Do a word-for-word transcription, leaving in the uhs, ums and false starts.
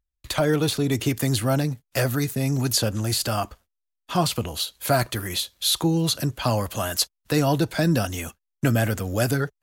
tirelessly to keep things running, everything would suddenly stop. Hospitals, factories, schools, and power plants, they all depend on you. No matter the weather,